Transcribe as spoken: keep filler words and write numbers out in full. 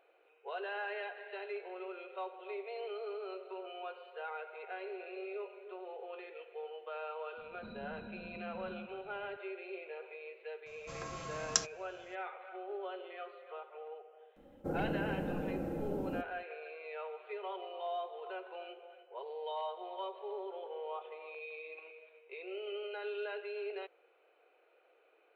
ولا يأتل أولو الفضل منكم والسعة أن يؤتوا أولي القربى والمساكين والمهاجرين في سبيل الله وليعفوا وليصفحوا ألا تحبون أن يغفر الله لكم والله غفور رحيم. إن الذين